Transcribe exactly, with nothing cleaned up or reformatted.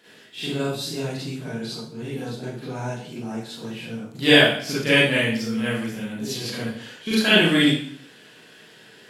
She loves the I T crowd or something. He goes, I'm glad he likes my show. Yeah, so dead names and everything, and it's just kind of, just kind of really,